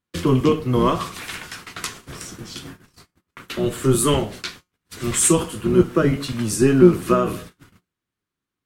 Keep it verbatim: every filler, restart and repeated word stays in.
תולדות נוח, en faisant en sorte de ne pas utiliser le vav